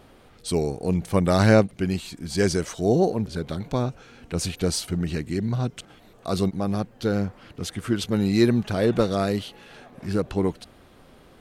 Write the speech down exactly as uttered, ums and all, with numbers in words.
So, und von daher bin ich sehr, sehr froh und sehr dankbar, dass sich das für mich ergeben hat. Also man hat äh, das Gefühl, dass man in jedem Teilbereich dieser Produktion